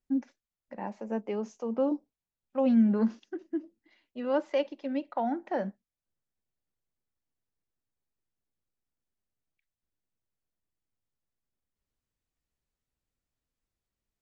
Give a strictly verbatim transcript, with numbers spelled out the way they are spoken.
Graças a Deus, tudo fluindo. E você, que que me conta?